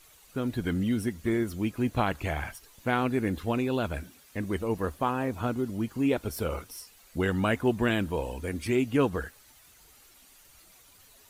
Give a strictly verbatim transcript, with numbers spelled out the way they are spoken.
Welcome to the Music Biz Weekly Podcast, founded in twenty eleven and with over five hundred weekly episodes, where Michael Brandvold and Jay Gilbert